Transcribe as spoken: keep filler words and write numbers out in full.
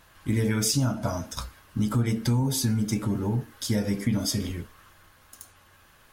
Il y avait aussi un peintre, Nicoletto Semittecolo, qui a vécu dans ces lieux.